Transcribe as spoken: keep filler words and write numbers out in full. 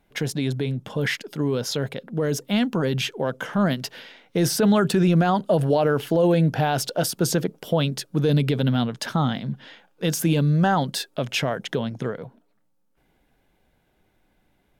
Electricity is being pushed through a circuit, whereas amperage, or current, is similar to the amount of water flowing past a specific point within a given amount of time. It's the amount of charge going through.